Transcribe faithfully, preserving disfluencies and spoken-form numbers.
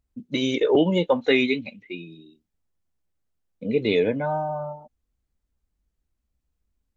đi uống với công ty chẳng hạn thì những cái điều đó nó